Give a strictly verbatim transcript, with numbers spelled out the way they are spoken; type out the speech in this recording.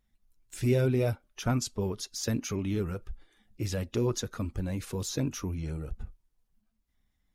Veolia Transport Central Europe is a daughter company for Central Europe.